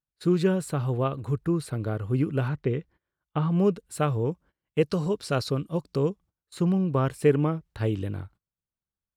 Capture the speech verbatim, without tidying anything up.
ᱥᱩᱡᱟ ᱥᱟᱦᱚᱣᱟᱜ ᱜᱷᱩᱴᱩ ᱥᱟᱸᱜᱷᱟᱨ ᱦᱩᱭᱩᱜ ᱞᱟᱦᱟᱛᱮ ᱟᱦᱚᱢᱚᱫ ᱥᱟᱦᱚ ᱮᱛᱚᱦᱚᱵ ᱥᱟᱥᱚᱱ ᱚᱠᱛᱚ ᱥᱩᱢᱩᱝ ᱵᱟᱨ ᱥᱮᱨᱢᱟ ᱛᱷᱟᱭᱤ ᱞᱮᱱᱟ ᱾